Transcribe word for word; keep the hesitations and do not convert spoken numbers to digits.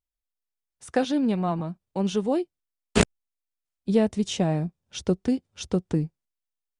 Скажи мне, мама, он живой? Я отвечаю, что ты, что ты.